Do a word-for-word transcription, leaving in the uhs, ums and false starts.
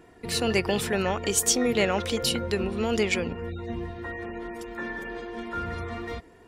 réduction des gonflements et stimuler l'amplitude de mouvement des genoux.